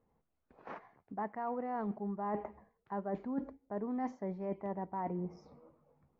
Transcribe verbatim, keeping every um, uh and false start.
Va caure en combat abatut per una sageta de Paris.